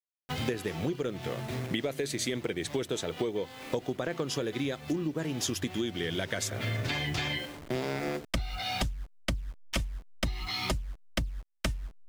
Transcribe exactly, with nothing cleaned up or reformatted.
Desde muy pronto, Vivaces y siempre dispuestos al juego, ocupará con su alegría un lugar insustituible en la casa.